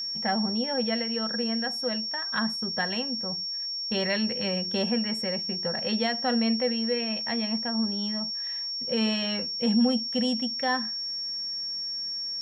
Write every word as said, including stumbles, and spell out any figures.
Estados Unidos, ella le dio rienda suelta a su talento, que era el, eh, que es el de ser escritora. Ella actualmente vive allá en Estados Unidos, eh, es muy crítica